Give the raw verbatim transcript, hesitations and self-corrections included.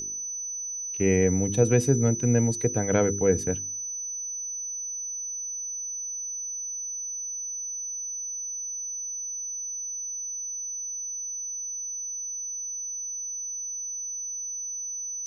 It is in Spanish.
que muchas veces no entendemos qué tan grave puede ser.